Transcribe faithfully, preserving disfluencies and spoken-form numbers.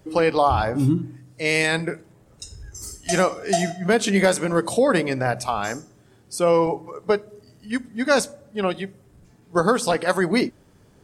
played live. Mm-hmm. And, you know, you, you mentioned you guys have been recording in that time. So, but you you guys, you know, you rehearse like every week.